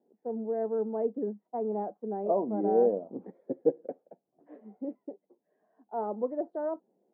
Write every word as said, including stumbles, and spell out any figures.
from wherever Mike is hanging out tonight. Oh, but, yeah. Uh, um, we're going to start off